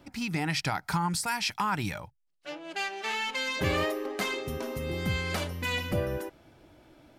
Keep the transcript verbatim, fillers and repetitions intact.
ipvanish.com slash audio.